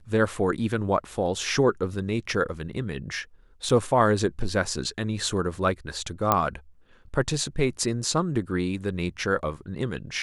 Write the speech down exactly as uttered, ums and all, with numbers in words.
Therefore, even what falls short of the nature of an image, so far as it possesses any sort of likeness to God, participates in some degree the nature of an image.